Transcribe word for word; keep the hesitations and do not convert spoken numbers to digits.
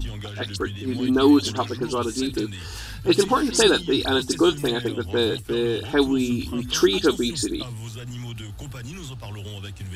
expert who knows the topic as well as you do. It's important to say that, the, and it's a good thing, I think, that the, the how we, we treat obesity